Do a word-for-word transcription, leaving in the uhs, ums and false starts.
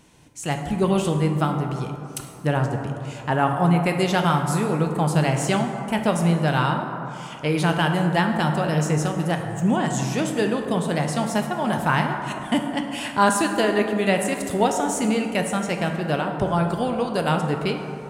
C'est la plus grosse journée de vente de billets de l'As de Pique. Alors, on était déjà rendu au lot de consolation, quatorze mille dollars. Et j'entendais une dame tantôt à la réception me dire « Dis-moi, c'est juste le lot de consolation, ça fait mon affaire. » Ensuite, le cumulatif, trois cent six mille quatre cent cinquante-huit dollars pour un gros lot de l'As de Pique.